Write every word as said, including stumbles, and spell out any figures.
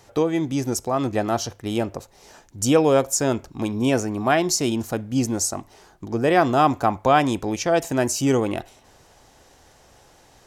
Готовим бизнес-планы для наших клиентов. Делаю акцент, мы не занимаемся инфобизнесом. Благодаря нам компании получают финансирование.